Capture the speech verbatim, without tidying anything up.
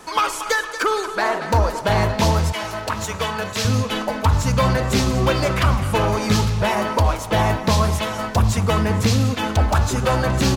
Must get cool. Bad boys, bad boys, what you gonna do? Or what you gonna do when they come for you? Bad boys, bad boys, what you gonna do? Or what you gonna do?